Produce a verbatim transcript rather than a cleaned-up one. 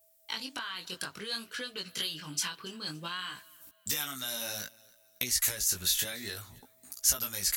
อธิบายเกี่ยวกับเรื่องเครื่องดนตรีของชาวพื้นเมืองว่า Down on the east coast of Australia, southern east